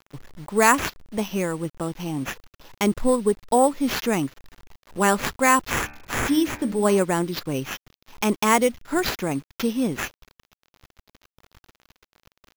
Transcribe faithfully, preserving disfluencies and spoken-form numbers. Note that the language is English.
grasped the hare with both hands and pulled with all his strength, while Scraps seized the boy around his waist and added her strength to his.